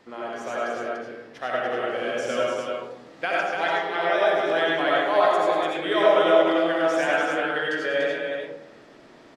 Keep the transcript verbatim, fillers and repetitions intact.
And I decided to try to go with it. So that's, I, I like playing my boxes, and we all know we're sad that we're here today.